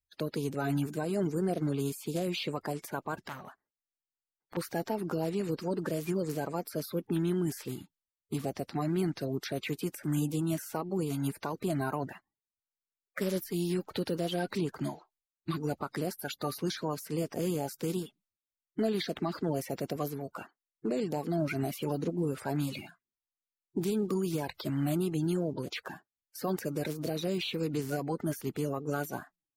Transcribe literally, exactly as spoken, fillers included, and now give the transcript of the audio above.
В тот едва они вдвоем вынырнули из сияющего кольца портала. Пустота в голове вот-вот грозила взорваться сотнями мыслей, и в этот момент лучше очутиться наедине с собой, а не в толпе народа. Кажется, ее кто-то даже окликнул. Могла поклясться, что слышала вслед «Эй, Астери», но лишь отмахнулась от этого звука. Белль давно уже носила другую фамилию. День был ярким, на небе не облачко. Солнце до раздражающего беззаботно слепило глаза.